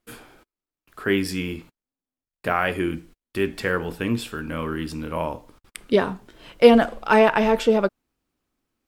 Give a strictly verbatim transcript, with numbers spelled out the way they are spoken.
crazy guy who did terrible things for no reason at all. Yeah. And I, I actually have a